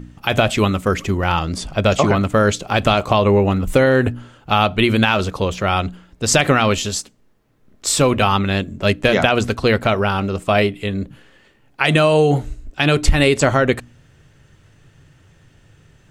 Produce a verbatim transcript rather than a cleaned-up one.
I thought she won the first two rounds. I thought she okay. won the first. I thought Calderwood won the third, uh, but even that was a close round. The second round was just so dominant. Like that, yeah. that was the clear-cut round of the fight. And I know, I know ten eights are hard to